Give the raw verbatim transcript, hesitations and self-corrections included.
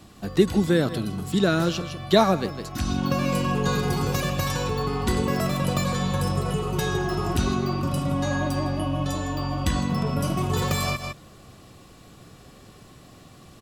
La découverte de nos villages Garavette.